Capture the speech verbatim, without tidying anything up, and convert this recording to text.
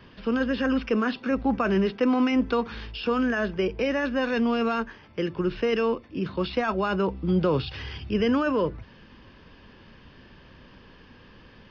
Zonas de salud que más preocupan en este momento son las de Eras de Renueva, El Crucero y José Aguado dos. Y de nuevo,